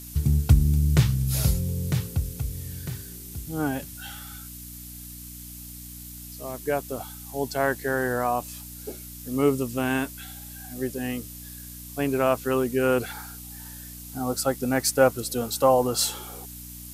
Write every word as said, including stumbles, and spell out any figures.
Alright, so I've got the old tire carrier off, removed the vent, everything, cleaned it off really good. Now it looks like the next step is to install this